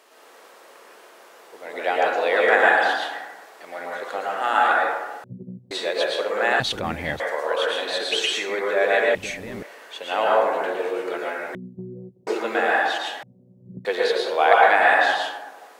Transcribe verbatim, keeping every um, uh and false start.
We're going to go down to the layer mask, and we're going to click on hide. Let's put a mask on here for us, and it's obscured that image. So now what we're going to do is we're going to remove the mask, because it's a black mask.